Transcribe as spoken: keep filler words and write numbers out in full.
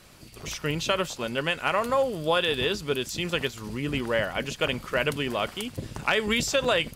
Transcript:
screenshot of Slenderman. I don't know what it is, but it seems like it's really rare. I just got incredibly lucky. I reset like